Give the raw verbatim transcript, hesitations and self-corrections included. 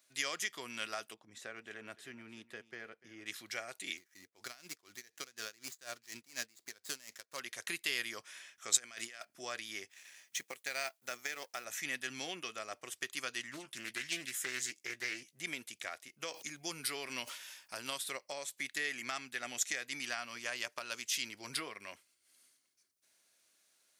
di oggi con l'Alto Commissario delle Nazioni Unite per i rifugiati, Filippo Grandi, col direttore della rivista argentina di ispirazione cattolica Criterio, José María Poirier. Ci porterà davvero alla fine del mondo dalla prospettiva degli ultimi, degli indifesi e dei dimenticati. Do il buongiorno al nostro ospite, l'imam della Moschea di Milano, Yahya Pallavicini. Buongiorno.